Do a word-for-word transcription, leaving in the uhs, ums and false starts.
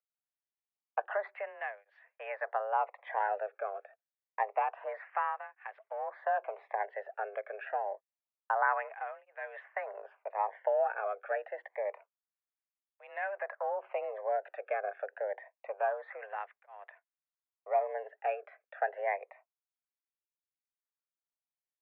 A Christian knows he is a beloved child of God, and that his Father has all circumstances under control, allowing only those things that are for our greatest good. We know that all things work together for good to those who love God. Romans eight twenty-eight.